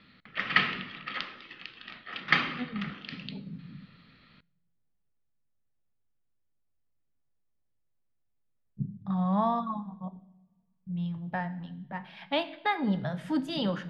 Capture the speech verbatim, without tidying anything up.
哦，明白明白。哎，那你们附近有什